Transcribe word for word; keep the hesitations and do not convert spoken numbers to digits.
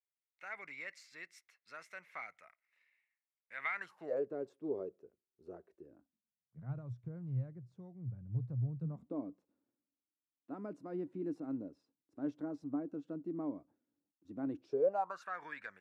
Da, wo du jetzt sitzt, saß dein Vater. Er war nicht viel älter als du heute, sagt er. Gerade aus Köln hierher gezogen, deine Mutter wohnte noch dort. Damals war hier vieles anders. Zwei Straßen weiter stand die Mauer. Sie war nicht schön, aber es war ruhiger mit